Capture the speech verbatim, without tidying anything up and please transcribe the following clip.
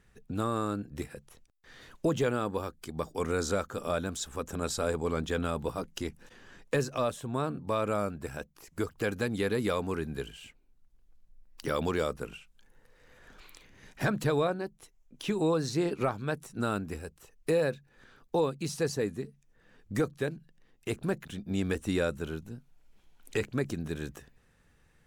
nan dihet. O Cenab-ı Hak ki, bak o Rezak-ı alem sıfatına sahip olan Cenab-ı Hak ki, ez asuman baran dihet. Göklerden yere yağmur indirir. Yağmur yağdırır. Hem tevanet ki o zi rahmet nan dihet. Eğer o isteseydi gökten ekmek nimeti yağdırırdı. Ekmek indirirdi.